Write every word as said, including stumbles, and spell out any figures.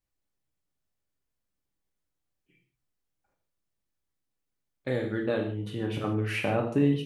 É verdade, a gente achava meio chato e